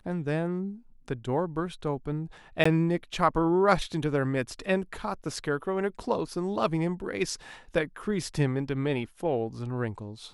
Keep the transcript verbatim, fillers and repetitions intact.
And then the door burst open, and Nick Chopper rushed into their midst and caught the Scarecrow in a close and loving embrace that creased him into many folds and wrinkles.